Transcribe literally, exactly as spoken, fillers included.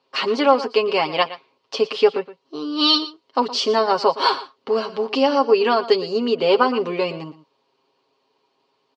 간지러워서 깬 게 아니라 제 귀 옆을 잉 하고 지나가서 뭐야 모기야 하고 일어났더니 이미 내 방에 물려있는